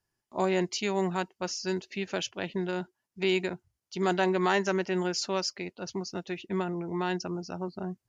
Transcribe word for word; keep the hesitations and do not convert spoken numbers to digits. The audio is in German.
Orientierung hat, was sind vielversprechende Wege, die man dann gemeinsam mit den Ressorts geht. Das muss natürlich immer eine gemeinsame Sache sein.